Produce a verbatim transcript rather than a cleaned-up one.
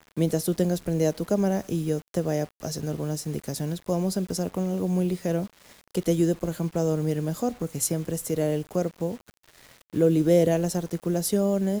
mientras tú tengas prendida tu cámara y yo te vaya haciendo algunas indicaciones, podemos empezar con algo muy ligero que te ayude, por ejemplo, a dormir mejor, porque siempre estirar el cuerpo lo libera las articulaciones